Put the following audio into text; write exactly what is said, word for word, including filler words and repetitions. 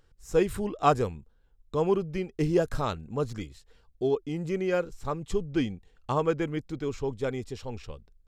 সইফুল আজম, কমরুদ্দিন এহিয়া খান মজলিস ও engineer শামছউদ্দীন আহমেদের মৃত্যুতেও শোক জানিয়েছে সংসদ